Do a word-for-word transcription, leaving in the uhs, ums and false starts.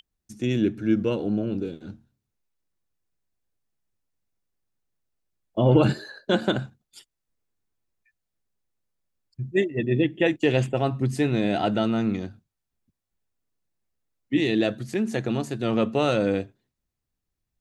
C'était le plus bas au monde. Ah ouais. Tu sais, il y a déjà quelques restaurants de poutine euh, à Da Nang. Oui, la poutine, ça commence à être un repas. euh,